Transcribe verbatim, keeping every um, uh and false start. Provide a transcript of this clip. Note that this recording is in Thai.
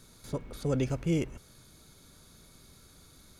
ส, สวัสดีครับพี่